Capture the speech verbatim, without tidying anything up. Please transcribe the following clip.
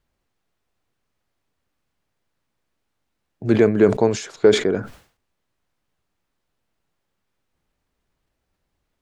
Biliyorum biliyorum, konuştuk kaç kere.